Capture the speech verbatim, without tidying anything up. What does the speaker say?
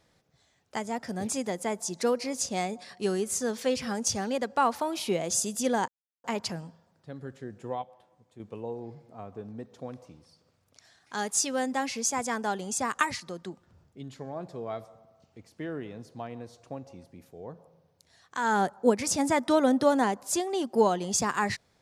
大家可能记得，在几周之前，有一次非常强烈的暴风雪袭击了爱城。Temperature dropped to below the mid twenties. 呃，气温当时下降到零下二十多度。In Toronto, I've experienced minus twenties before. 呃，我之前在多伦多呢，经历过零下二十。